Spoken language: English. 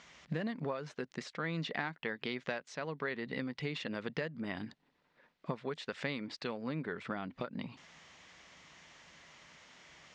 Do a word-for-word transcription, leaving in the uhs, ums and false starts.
Then it was that the strange actor gave that celebrated imitation of a dead man, of which the fame still lingers round Putney.